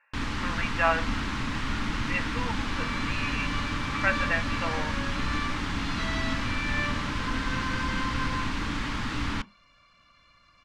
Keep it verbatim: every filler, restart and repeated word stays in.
really does behoove the presidential